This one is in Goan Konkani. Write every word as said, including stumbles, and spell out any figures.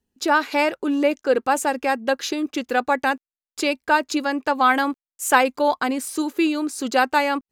च्या हेर उल्लेख करपासारक्या दक्षिण चित्रपटांत चेक्का चिवंता वाळम, सायको आनी सूफीयुम सुजातायम.